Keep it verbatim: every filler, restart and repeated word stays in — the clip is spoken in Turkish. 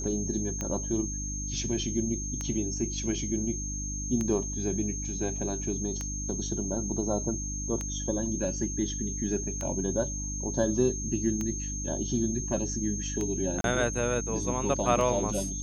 indirim yapıyor. Atıyorum kişi başı günlük iki bin ise kişi başı günlük bin dört yüze bin üç yüze falan çözmeye çalışırım ben. Bu da zaten dört kişi falan gidersek beş bin iki yüze tekabül eder. Otelde bir günlük ya yani iki günlük parası gibi bir şey olur yani. Evet evet o zaman da para olmaz.